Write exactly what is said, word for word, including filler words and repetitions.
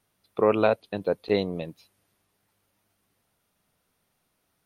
Sprolat Entertainment.